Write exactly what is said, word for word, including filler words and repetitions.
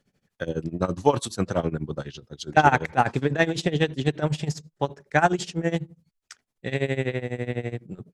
na dworcu centralnym bodajże. Także tak, gdzie... tak. Wydaje mi się, że, że tam się spotkaliśmy. No,